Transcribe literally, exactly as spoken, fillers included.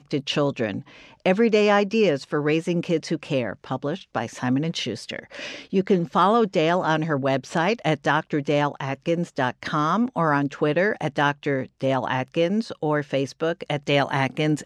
Children, Everyday Ideas for Raising Kids Who Care, published by Simon and Schuster. You can follow Dale on her website at d r dale atkins dot com or on Twitter at Doctor Dale Atkins or Facebook at Dale Atkins